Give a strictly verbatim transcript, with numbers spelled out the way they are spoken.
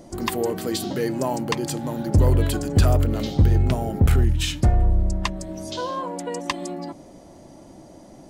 Looking for a place to belong, but it's a lonely road up to the top, and I'm a bit long. Preach.